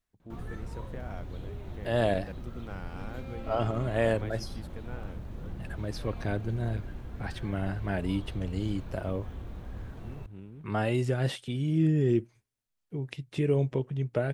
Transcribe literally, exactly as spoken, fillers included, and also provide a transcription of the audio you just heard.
O diferencial foi a água, né? Porque é. Era tudo na água e Aham, é, mais, mais difícil que é na água. Era mais focado na parte mar, marítima ali e tal. Uhum. Mas eu acho que o que tirou um pouco de impacto